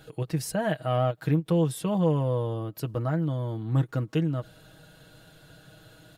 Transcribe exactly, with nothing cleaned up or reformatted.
От і все. А крім того всього, це банально меркантильна